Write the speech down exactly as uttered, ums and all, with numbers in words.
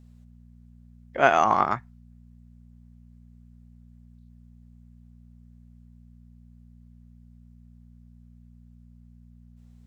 ก็อ๋อ